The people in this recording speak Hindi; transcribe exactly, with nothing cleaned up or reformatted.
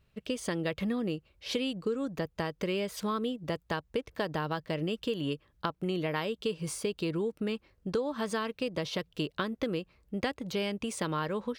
के संगठनों ने श्री गुरु दत्तात्रेय स्वामी दत्तापित का दावा करने के लिए अपनी लड़ाई के हिस्से के रूप में दो हज़ार के दशक के अंत में दत्त जयंती समारोह